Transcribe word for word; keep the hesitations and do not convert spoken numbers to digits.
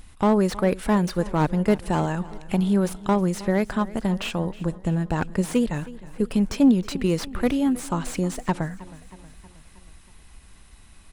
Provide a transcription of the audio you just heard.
always great friends with Robin Goodfellow, and he was always very confidential with them about Gazeta, who continued to be as pretty and saucy as ever.